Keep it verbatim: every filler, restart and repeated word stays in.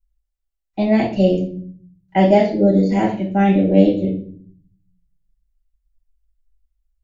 In that case, I guess we'll just have to find a way to